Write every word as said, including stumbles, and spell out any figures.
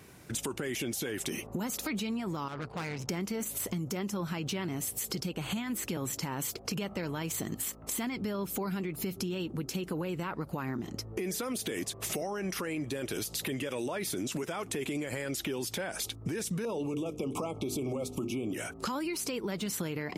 It's for patient safety. West Virginia law requires dentists and dental hygienists to take a hand skills test to get their license. Senate Bill four fifty-eight would take away that requirement. In some states, foreign-trained dentists can get a license without taking a hand skills test. This bill would let them practice in West Virginia. Call your state legislator